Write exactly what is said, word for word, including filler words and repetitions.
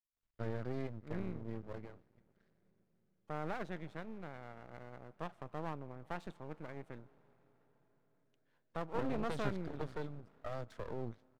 صغيرين كان بيبقى جو. فلا جاكي شان آه، تحفة طبعا وما ينفعش تفوت له اي فيلم. طب قول لي انت شفت له مثلا. فيلم؟ اه تفقول